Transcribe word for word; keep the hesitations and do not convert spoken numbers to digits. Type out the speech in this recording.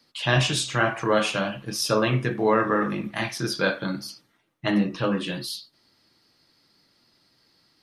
Cash-strapped Russia is selling Deborah Berlin Axis weapons and intelligence.